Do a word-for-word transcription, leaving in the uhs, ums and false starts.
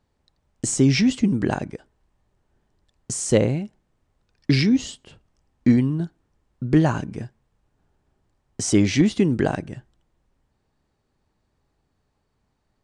C'est juste une blague. C'est juste une blague. C'est juste une blague.